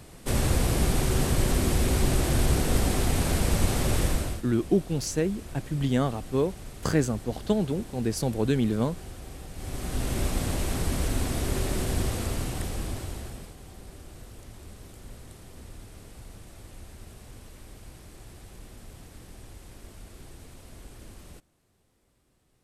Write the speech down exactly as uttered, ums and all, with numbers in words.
Le Haut Conseil a publié un rapport, très important donc, en décembre deux mille vingt.